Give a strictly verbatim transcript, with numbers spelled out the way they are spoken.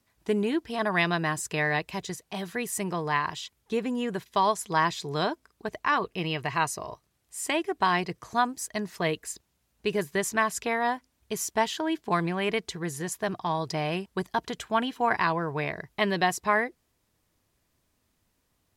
The new Panorama Mascara catches every single lash, giving you the false lash look without any of the hassle. Say goodbye to clumps and flakes, because this mascara is specially formulated to resist them all day with up to twenty-four hour wear. And the best part?